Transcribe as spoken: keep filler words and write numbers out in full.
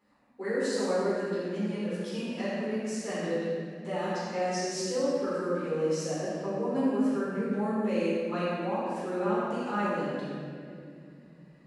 Wheresoever the dominion of King Edwin extended, that, as is still proverbially said, a woman with her newborn babe might walk throughout the island.